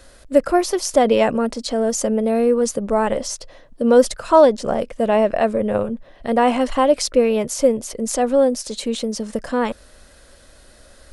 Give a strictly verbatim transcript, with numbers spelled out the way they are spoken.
The course of study at Monticello Seminary was the broadest, the most college-like that I have ever known, and I have had experience since in several institutions of the kind.